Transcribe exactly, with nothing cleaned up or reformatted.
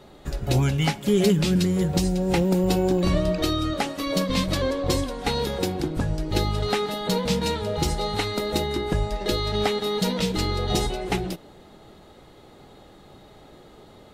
भोलि के हुने हो